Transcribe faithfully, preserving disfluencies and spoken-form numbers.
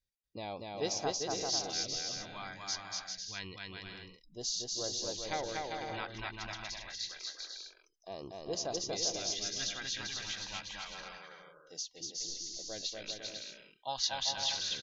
Now, now this has to be allowed, otherwise, when, when, when this red red tower, tower not, not, not, not, and, and this has to be established, this red red tower, this piece of redstone, also, also